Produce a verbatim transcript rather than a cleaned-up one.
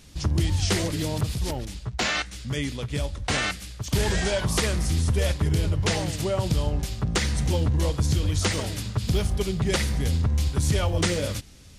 With shorty on the throne, made like Al Capone. It's called a black sentence, stack it in the bones. Well known, it's Glow Brother Silly Stone. Lifted and gifted, that's how I live.